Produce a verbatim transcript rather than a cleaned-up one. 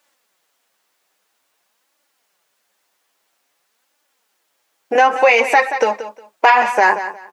No fue exacto. Pasa.